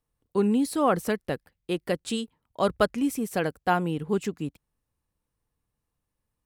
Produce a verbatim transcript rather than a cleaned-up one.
انیس سو اٹھسٹھ تک ایک کچی اور پتلی سی سڑک تعمیر ہو چکی تھی۔